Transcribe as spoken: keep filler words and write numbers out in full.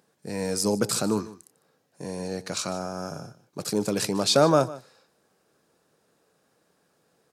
אזור בית חנון. ככה מתחילים את הלחימה שמה.